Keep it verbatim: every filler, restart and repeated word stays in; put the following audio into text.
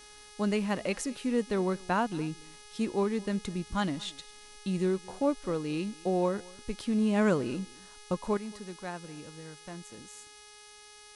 When they had executed their work badly, he ordered them to be punished, either corporally or pecuniarily, according to the gravity of their offenses.